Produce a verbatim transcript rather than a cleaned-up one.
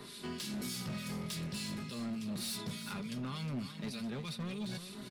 Doncs el meu nom és Andreu Bassols